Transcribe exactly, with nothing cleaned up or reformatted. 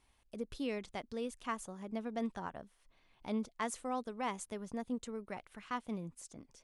It appeared that Blaise Castle had never been thought of, and as for all the rest there was nothing to regret for half an instant.